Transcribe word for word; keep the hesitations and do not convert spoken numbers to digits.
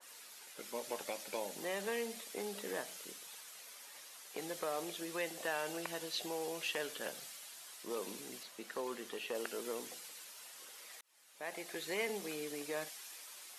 But what, what about the bombs? Never in interrupted. In the bombs, we went down, we had a small shelter room. We called it a shelter room. But it was then we, we got